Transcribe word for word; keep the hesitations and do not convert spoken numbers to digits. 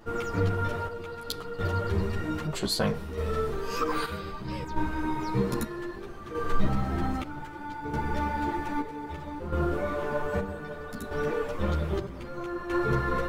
Interesting.